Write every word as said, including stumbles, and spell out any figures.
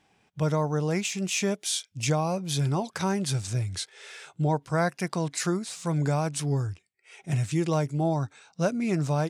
but our relationships, jobs, and all kinds of things. More practical truth from God's Word. And if you'd like more, let me invite